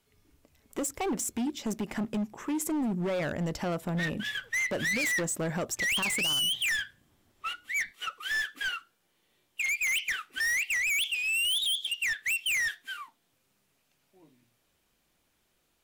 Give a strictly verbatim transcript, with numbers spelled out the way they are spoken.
This kind of speech has become increasingly rare in the telephone age, but this whistler hopes to pass it on.